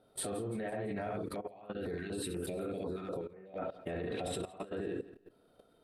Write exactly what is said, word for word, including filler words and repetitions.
تظن يعني إنها بتقوي عضلة الريست، بتخلي العضلة قوية، يعني تحسن عضلة